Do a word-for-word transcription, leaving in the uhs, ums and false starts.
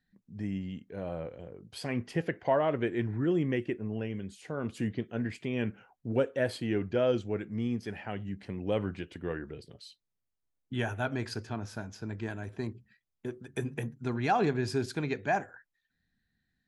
the uh, scientific part out of it and really make it in layman's terms so you can understand what S E O does, what it means, and how you can leverage it to grow your business. Yeah, that makes a ton of sense. And again, I think, it, and, and the reality of it is it's going to get better.